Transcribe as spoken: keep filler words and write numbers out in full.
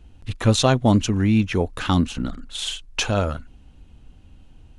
because I want to read your countenance. Turn.